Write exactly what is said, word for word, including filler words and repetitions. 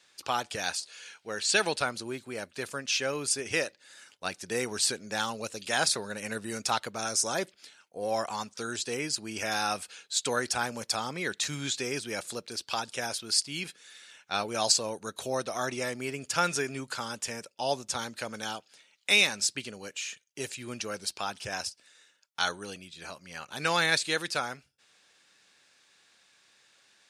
podcast, where several times a week we have different shows that hit. Like today, we're sitting down with a guest, so we're going to interview and talk about his life. Or on Thursdays, we have Story Time with Tommy, or Tuesdays, we have Flip This Podcast with Steve. Uh, we also record the R D I meeting, tons of new content all the time coming out. And speaking of which, if you enjoy this podcast, I really need you to help me out. I know I ask you every time,